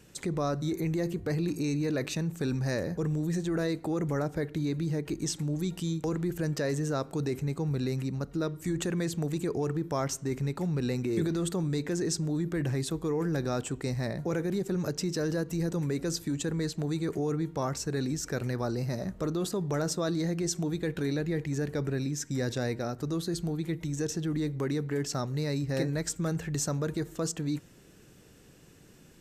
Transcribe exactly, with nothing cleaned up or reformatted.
उसके बाद ये इंडिया की पहली एरियल एक्शन फिल्म है। और मूवी से जुड़ा एक और बड़ा फैक्ट ये भी है कि इस मूवी की और भी फ्रेंचाइजेस आपको देखने को मिलेंगी, मतलब फ्यूचर में इस मूवी के और भी पार्ट्स देखने को मिलेंगे, क्योंकि दोस्तों मेकर्स इस मूवी पे ढाई सौ करोड़ लगा चुके हैं। और अगर ये फिल्म अच्छी चल जाती है तो मेकर्स फ्यूचर में इस मूवी के और भी पार्ट्स रिलीज करने वाले हैं। पर दोस्तों बड़ा सवाल यह है कि इस मूवी का ट्रेलर या टीजर कब रिलीज किया जाएगा। तो दोस्तों इस मूवी के टीजर से जुड़ी एक बड़ी अपडेट सामने आई है कि नेक्स्ट मंथ दिसंबर के फर्स्ट वीक